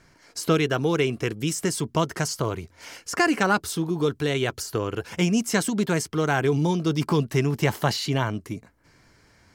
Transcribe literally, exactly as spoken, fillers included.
Storie d'amore e interviste su Podcast Story. Scarica l'app su Google Play App Store e inizia subito a esplorare un mondo di contenuti affascinanti.